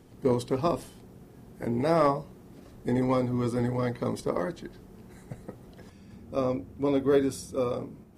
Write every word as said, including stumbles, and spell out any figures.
goes to Huff. And now, anyone who is anyone comes to Archie. um, one of the greatest um,